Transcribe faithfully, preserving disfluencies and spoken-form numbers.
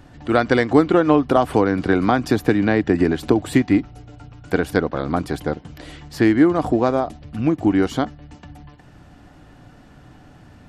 Durante el encuentro en Old Trafford entre el Manchester United y el Stoke City, tres cero para el Manchester, se vivió una jugada muy curiosa